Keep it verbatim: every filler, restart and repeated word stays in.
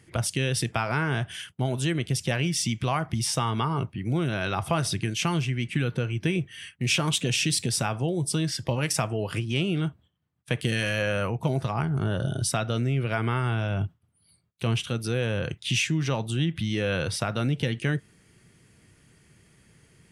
Parce que ses parents, euh, mon Dieu, mais qu'est-ce qui arrive s'il pleure puis il se sent mal? Puis moi, euh, l'affaire, c'est qu'une chance, j'ai vécu l'autorité. Une chance que je sais ce que ça vaut, tu sais. C'est pas vrai que ça vaut rien, là. Fait que, euh, au contraire, euh, ça a donné vraiment, euh, comme je te disais, euh, qui je suis aujourd'hui, puis euh, ça a donné quelqu'un